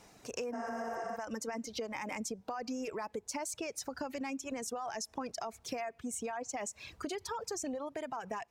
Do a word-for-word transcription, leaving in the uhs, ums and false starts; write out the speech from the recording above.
in development of antigen and antibody rapid test kits for COVID nineteen, as well as point of care P C R tests. Could you talk to us a little bit about that